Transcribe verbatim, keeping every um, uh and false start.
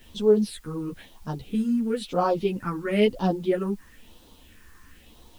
were in school, and he was driving a red and yellow